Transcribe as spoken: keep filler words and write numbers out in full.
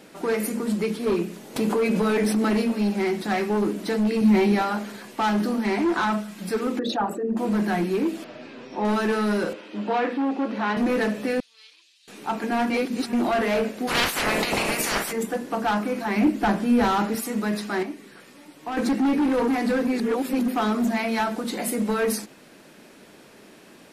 आपको ऐसे कुछ दिखे कि कोई बर्ड्स मरी हुई हैं, चाहे वो जंगली हैं या पालतू हैं, आप जरूर प्रशासन को बताइए। और बर्ड फ्लू को ध्यान में रखते हुए अपना चिकन और एग पूरा सेवेंटी डिग्री सेल्सियस तक पका के खाएं ताकि आप इससे बच पाएं। और जितने भी लोग हैं जो फिश फार्म्स हैं या कुछ ऐसे बर्ड्स